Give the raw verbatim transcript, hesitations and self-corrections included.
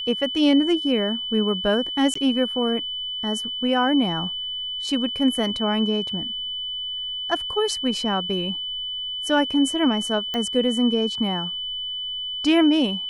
If at the end of the year we were both as eager for it as we are now, she would consent to our engagement. Of course we shall be, so I consider myself as good as engaged now. Dear me,